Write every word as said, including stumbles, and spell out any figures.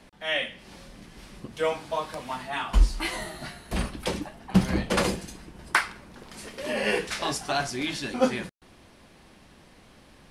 Hey, don't fuck up my house. Alright. That was classic. You should have